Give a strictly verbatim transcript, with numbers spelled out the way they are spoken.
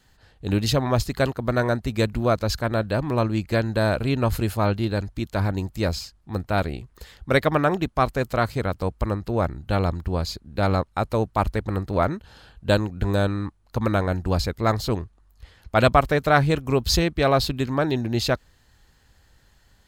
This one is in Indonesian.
Indonesia memastikan kemenangan tiga dua atas Kanada melalui ganda Rinov Rivaldi dan Pita Haningtyas Mentari. Mereka menang di partai terakhir atau penentuan dalam dua dalam atau partai penentuan dan dengan kemenangan dua set langsung. Pada partai terakhir grup C Piala Sudirman, Indonesia